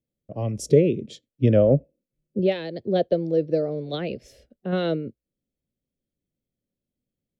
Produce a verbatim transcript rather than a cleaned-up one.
on stage, you know? Yeah, and let them live their own life. Um,